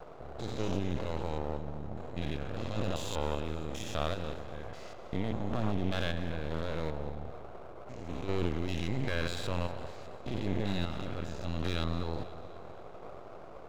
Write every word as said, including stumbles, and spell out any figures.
tutto libro, via, non da soli, uscire i miei compagni di merende, ovvero Vittorio, Luigi, Michele, sono impegnati perché stanno girando